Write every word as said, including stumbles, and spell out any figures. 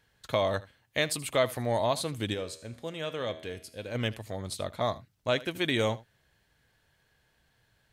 car, and subscribe for more awesome videos and plenty other updates at M A Performance dot com. Like the video,